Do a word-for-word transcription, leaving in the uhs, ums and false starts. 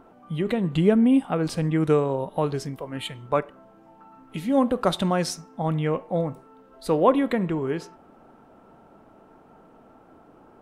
you can D M me. I will send you the all this information. But if you want to customize on your own, so what you can do is